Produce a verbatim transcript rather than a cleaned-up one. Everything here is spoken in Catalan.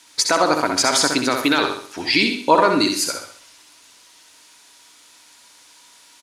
Estava a defensar-se fins al final, fugir o rendir-se.